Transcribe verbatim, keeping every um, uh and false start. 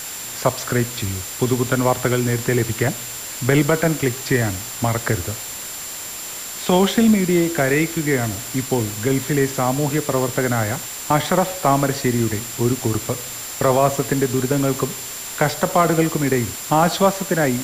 Subscribe ചെയ്യൂ. പുതുപുത്തൻ വാർത്തകൾ നേരത്തെ ലഭിക്കാൻ ബെൽ ബട്ടൺ ക്ലിക്ക് ചെയ്യാൻ മറക്കരുത്. സോഷ്യൽ മീഡിയയെ കരയിക്കുകയാണ് ഇപ്പോൾ ഗൾഫിലെ സാമൂഹ്യ പ്രവർത്തകനായ അഷ്റഫ് താമരശ്ശേരിയുടെ ഒരു കുറിപ്പ്. പ്രവാസത്തിന്റെ ദുരിതങ്ങൾക്കും കഷ്ടപ്പാടുകൾക്കുമിടയിൽ ആശ്വാസത്തിനായി